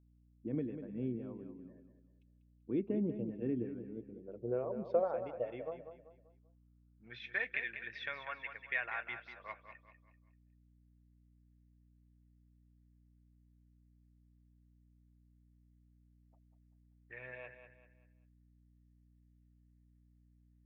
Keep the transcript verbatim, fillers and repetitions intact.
أيام اليابانية وال وإيه تاني كان غير اليابانية كنا بنلعب؟ كنا بنلعبوا مصارعة دي تقريبًا. مش فاكر البلايستيشن واحد كان فيه ألعاب إيه بصراحة. ياه!